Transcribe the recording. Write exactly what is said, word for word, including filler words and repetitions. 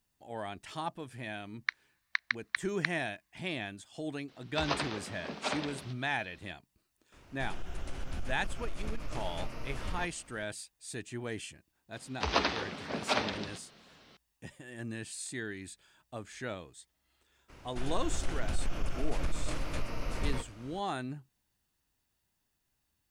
or on top of him with two ha- hands holding a gun to his head. She was mad at him. Now, that's what you would call a high-stress situation. That's not what we're addressing in this, in this series of shows. A low-stress divorce is one